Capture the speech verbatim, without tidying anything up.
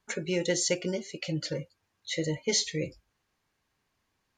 contributed significantly to the history.